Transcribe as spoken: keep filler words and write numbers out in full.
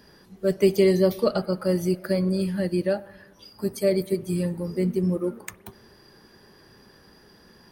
Batekereza ko aka kazi kanyiharira ko cyari cyo gihe ngo mbe ndi mu rugo.